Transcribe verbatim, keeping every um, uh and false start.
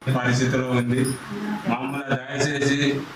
పరిస్థితిలో ఉంది. మమ్మల్ని దయచేసి